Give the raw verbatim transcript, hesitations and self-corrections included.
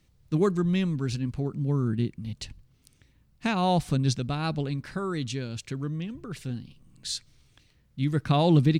The word remember is an important word, isn't it? How often does the Bible encourage us to remember things? Do you recall Leviticus